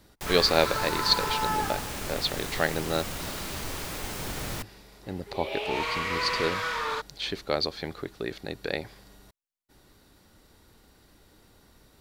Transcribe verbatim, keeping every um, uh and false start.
We also have a station in the back, uh, sorry, a train in the in the pocket that we can use to shift guys off him quickly if need be.